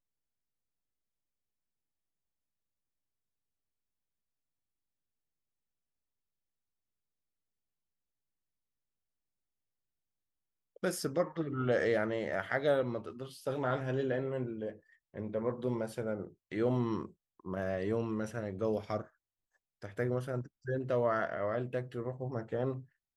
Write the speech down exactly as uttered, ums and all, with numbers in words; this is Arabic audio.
بس برضو ال- يعني حاجة ما تقدرش تستغنى عنها ليه؟ لأن ال... أنت برضو مثلا يوم ما يوم مثلا الجو حر، تحتاج مثلا تنزل أنت وع- وعيلتك تروحوا مكان